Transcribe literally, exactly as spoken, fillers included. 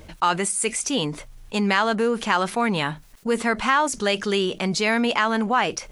August sixteenth, in Malibu, California, with her pals Blake Lee and Jeremy Allen White.